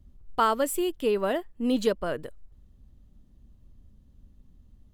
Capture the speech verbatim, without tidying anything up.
पावसी केवळ निजपद।